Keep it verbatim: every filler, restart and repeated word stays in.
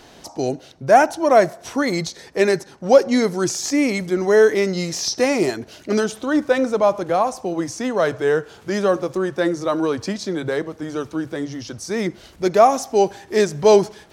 That's what I've preached, and it's what you have received and wherein ye stand. And there's three things about the gospel we see right there. These aren't the three things that I'm really teaching today, but these are three things you should see. The gospel is both